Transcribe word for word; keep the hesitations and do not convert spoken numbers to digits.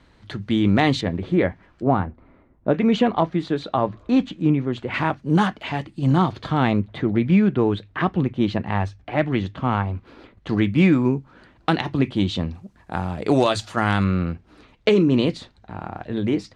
to be mentioned here. One, admission officers of each university have not had enough time to review those applications as average time to review an application. Uh, it was from eight minutes uh, at least